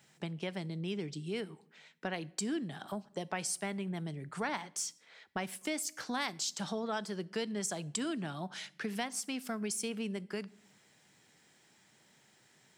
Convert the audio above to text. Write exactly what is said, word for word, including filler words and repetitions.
been given, and neither do you. But I do know that by spending them in regret, my fist clenched to hold on to the goodness I do know prevents me from receiving the good